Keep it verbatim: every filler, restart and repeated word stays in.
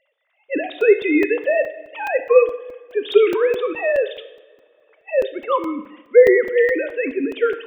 And I say to you that that type of consumerism has, has become very apparent, I think, in the church.